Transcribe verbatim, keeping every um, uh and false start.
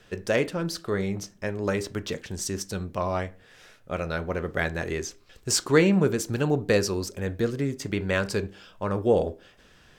the daytime screens and laser projection system by, I don't know, whatever brand that is. The screen with its minimal bezels and ability to be mounted on a wall